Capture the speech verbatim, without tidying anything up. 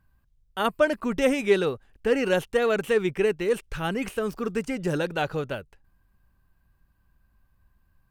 आपण कुठेही गेलो तरी रस्त्यावरचे विक्रेते स्थानिक संस्कृतीची झलक दाखवतात.